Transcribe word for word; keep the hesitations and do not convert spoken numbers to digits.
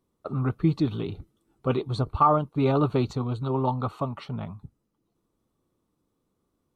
button repeatedly, but it was apparent the elevator was no longer functioning.